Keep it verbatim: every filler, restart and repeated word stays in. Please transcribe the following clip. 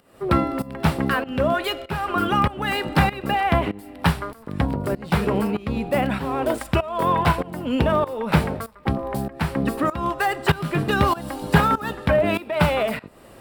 I know you come a long way, baby, but you don't need that heart of stone, no. You prove that you can do it, do it, baby.